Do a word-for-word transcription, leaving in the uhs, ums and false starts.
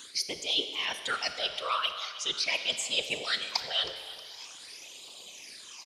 It's the day after a big drawing, so check and see if you want it to win.